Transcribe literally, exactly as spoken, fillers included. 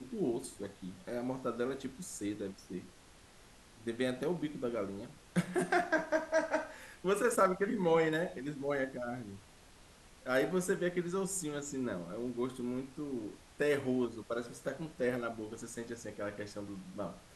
tipo osso aqui. É, a mortadela é tipo C, deve ser. Vem até o bico da galinha. Você sabe que eles moem, né? Eles moem a carne. Aí você vê aqueles ossinhos assim, não. É um gosto muito terroso. Parece que você tá com terra na boca. Você sente assim aquela questão do. Não.